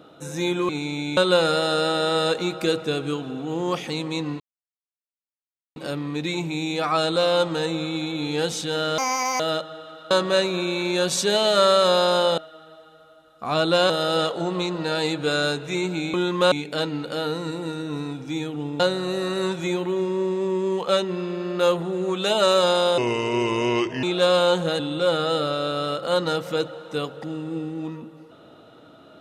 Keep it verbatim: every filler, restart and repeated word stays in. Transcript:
ينزل الملائكة بالروح من أمره على من يشاء من يشاء على من عباده أن أنذروا أنذروا أنه لا إله إلا أنا فاتقون